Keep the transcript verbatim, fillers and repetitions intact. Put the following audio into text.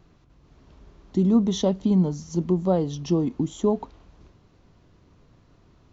ты любишь афина забываешь джой усек